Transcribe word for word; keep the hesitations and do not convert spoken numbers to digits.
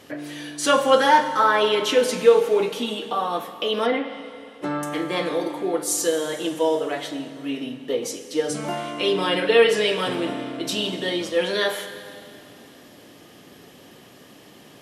So for that, I chose to go for the key of A minor, and then all the chords uh, involved are actually really basic. Just A minor, there is an A minor with a G in the bass, there's an F,